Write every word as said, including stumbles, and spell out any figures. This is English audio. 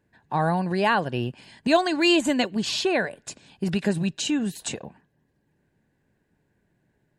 our own reality. The only reason that we share it is because we choose to.